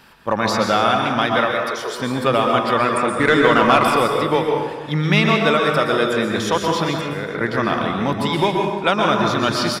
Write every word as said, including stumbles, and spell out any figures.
Promessa da anni, mai veramente sostenuta dalla maggioranza al Pirellone, a marzo attivo in meno della metà delle aziende socio-sanitarie regionali. Il motivo? La non adesione al sistema